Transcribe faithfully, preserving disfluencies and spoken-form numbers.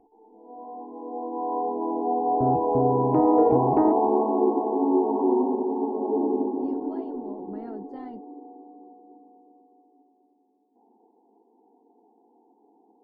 因为我没有在